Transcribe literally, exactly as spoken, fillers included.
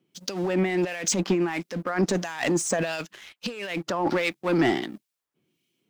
the women that are taking like the brunt of that instead of, hey, like, don't rape women.